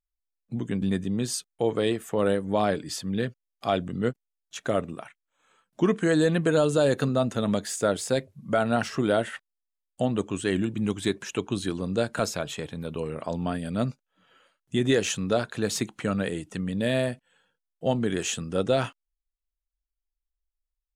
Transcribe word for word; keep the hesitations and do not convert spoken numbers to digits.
bugün dinlediğimiz Away for a While isimli albümü çıkardılar. Grup üyelerini biraz daha yakından tanımak istersek, Bernhard Schuller on dokuz Eylül bin dokuz yüz yetmiş dokuz yılında Kassel şehrinde doğuyor Almanya'nın. yedi yaşında klasik piyano eğitimine, on bir yaşında da